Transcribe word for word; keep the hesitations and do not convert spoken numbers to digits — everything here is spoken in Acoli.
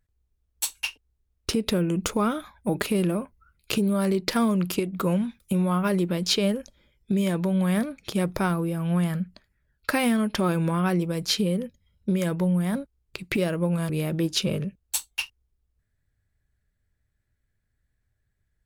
Tye tolo twak okelo kinywalo i taun Kitgum i mwaka alip acel mia abongwen ki apar wiye angwen ka en oto i mwaka alip acel mia abongwen ki pyera abongwen wiye abicel.